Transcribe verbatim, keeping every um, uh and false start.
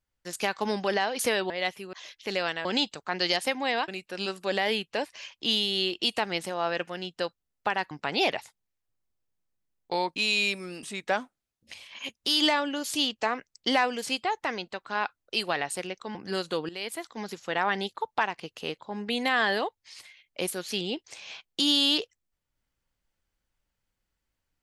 Entonces queda como un volado y se ve a ver así, se le van a ver bonito. Cuando ya se mueva, bonitos los voladitos y, y también se va a ver bonito para compañeras. O, y mm, cita. Y la blusita, la blusita también toca igual hacerle como los dobleces, como si fuera abanico, para que quede combinado, eso sí. Y